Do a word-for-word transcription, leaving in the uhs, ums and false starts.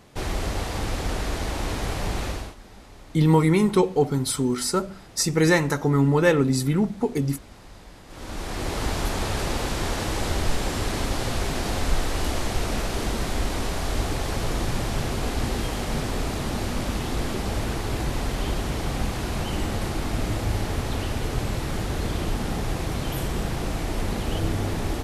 Il movimento open source si presenta come un modello di sviluppo e di